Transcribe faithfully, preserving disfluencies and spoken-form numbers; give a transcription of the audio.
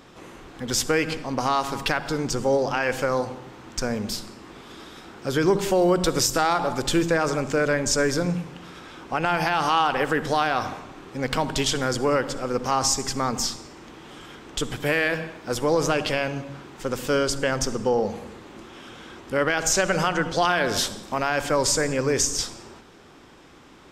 and to speak on behalf of captains of all A F L teams. As we look forward to the start of the two thousand thirteen season, I know how hard every player in the competition has worked over the past six months to prepare as well as they can for the first bounce of the ball. There are about seven hundred players on A F L senior lists,